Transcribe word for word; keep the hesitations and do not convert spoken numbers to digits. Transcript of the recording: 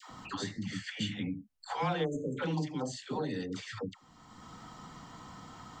così difficili? Quale, quale motivazione ti fa